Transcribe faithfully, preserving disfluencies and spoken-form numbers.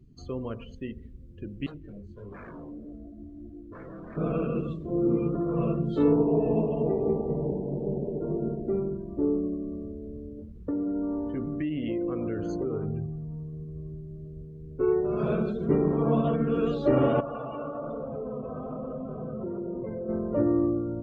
so much seek to be consoled. As to console, to be understood. As to understand,